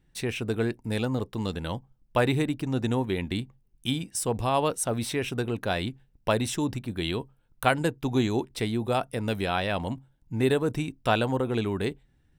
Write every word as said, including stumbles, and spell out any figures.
സവിശേഷതകൾ നിലനിർത്തുന്നതിനോ പരിഹരിക്കുന്നതിനോ വേണ്ടി ഈ സ്വഭാവസവിശേഷതകൾക്കായി പരിശോധിക്കുകയോ കണ്ടെത്തുകയോ ചെയ്യുക എന്ന വ്യായാമം നിരവധി തലമുറകളിലൂടെ